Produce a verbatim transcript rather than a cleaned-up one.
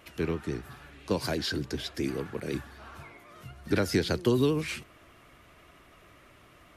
Espero que cojáis el testigo por ahí. Gracias a todos.